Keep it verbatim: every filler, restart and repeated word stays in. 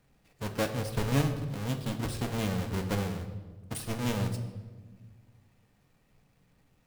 Это инструмент, некий усредненный глубины, усредненный